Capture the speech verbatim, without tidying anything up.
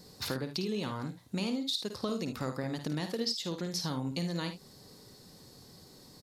Fergus de Leon managed the clothing program at the Methodist Children's Home in the nineteen